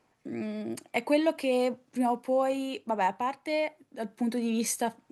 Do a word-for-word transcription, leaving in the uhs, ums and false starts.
Mhmm, è quello che prima o poi vabbè, a parte dal punto di vista